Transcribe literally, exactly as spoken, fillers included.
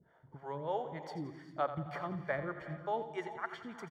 grow and to uh, become better people is actually to